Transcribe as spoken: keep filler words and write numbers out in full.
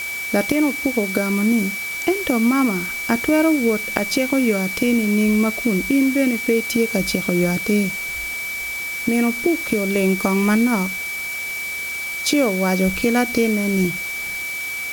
Latin opuko ogamo ni ento mama atwero wot aciko yo atir i nying ma kun in bene pe tye ka ciko yo atir. Min Opuki oling kong manok ci owaco ki latine ni